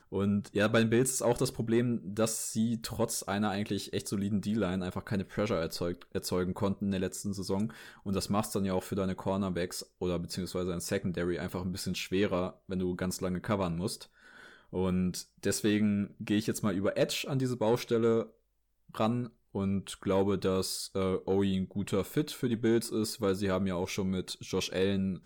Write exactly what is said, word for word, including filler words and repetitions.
Und ja, bei den Bills ist auch das Problem, dass sie trotz einer eigentlich echt soliden D-Line einfach keine Pressure erzeugt, erzeugen konnten in der letzten Saison. Und das macht's dann ja auch für deine Cornerbacks oder beziehungsweise ein Secondary einfach ein bisschen schwerer, wenn du ganz lange covern musst. Und deswegen gehe ich jetzt mal über Edge an diese Baustelle ran und glaube, dass äh, Owe ein guter Fit für die Bills ist, weil sie haben ja auch schon mit Josh Allen